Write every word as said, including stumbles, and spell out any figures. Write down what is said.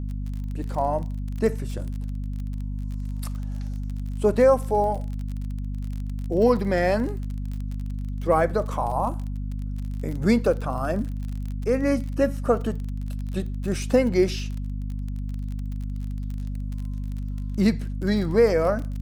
become deficient. So therefore, old men drive the car in winter time. It is difficult to d- distinguish if we wear